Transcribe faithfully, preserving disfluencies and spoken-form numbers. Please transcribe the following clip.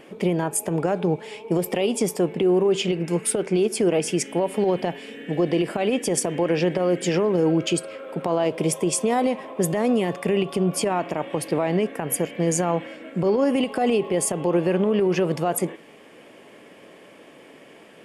две тысячи тринадцатом году. Его строительство приурочили к двухсотлетию российского флота. В годы лихолетия собор ожидала тяжелая участь. Купола и кресты сняли, в здании открыли кинотеатр, а после войны – концертный зал. Былое великолепие собору вернули уже в двадцать